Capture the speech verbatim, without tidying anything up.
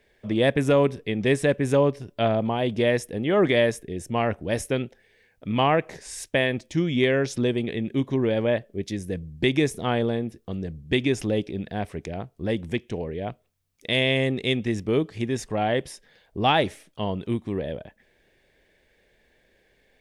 the episode. In this episode, uh, my guest and your guest is Mark Weston. Mark spent two years living in Ukerewe, which is the biggest island on the biggest lake in Africa, Lake Victoria. And in this book, he describes life on Ukerewe.